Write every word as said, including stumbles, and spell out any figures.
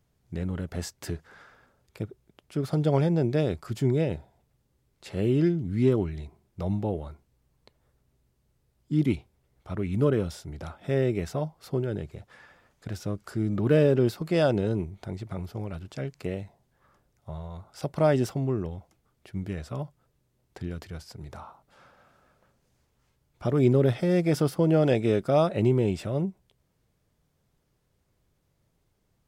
내 노래 베스트 이렇게 쭉 선정을 했는데 그 중에 제일 위에 올린 넘버원 일 위 바로 이 노래였습니다. 해에게서 소년에게. 그래서 그 노래를 소개하는 당시 방송을 아주 짧게 어, 서프라이즈 선물로 준비해서 들려드렸습니다. 바로 이 노래 해에게서 소년에게가 애니메이션